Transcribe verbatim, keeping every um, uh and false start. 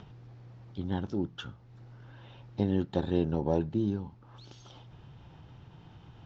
y Narducho en el terreno baldío